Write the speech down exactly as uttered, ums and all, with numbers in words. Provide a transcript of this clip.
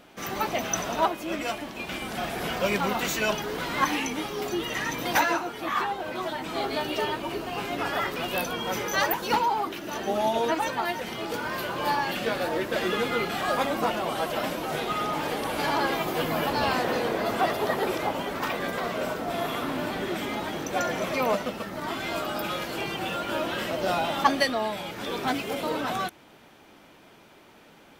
어, 지금 여기 물티슈. 아, 귀여워. 오. 일단 이 정도를 하면서 하면 같이. 귀여워. 반대 넣어. 반 입고 또